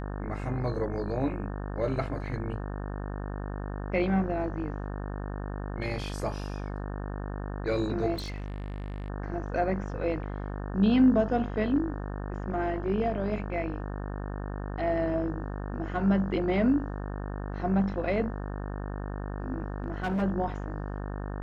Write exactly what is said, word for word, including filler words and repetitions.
محمد رمضان ولا احمد حلمي؟ كريم عبد العزيز. ماشي صح. يلا دور. ماشي، هسألك سؤال. مين بطل فيلم إسماعيلية رايح جاي؟ آه محمد إمام، محمد فؤاد، م- محمد محسن.